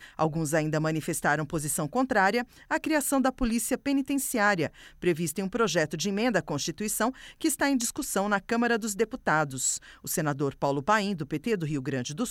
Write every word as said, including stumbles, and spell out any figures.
Alguns ainda manifestaram posição contrária à criação da Polícia Penitenciária, prevista em um projeto de emenda à Constituição que está em discussão na Câmara dos Deputados. O senador Paulo Paim, do P T do Rio Grande do Sul,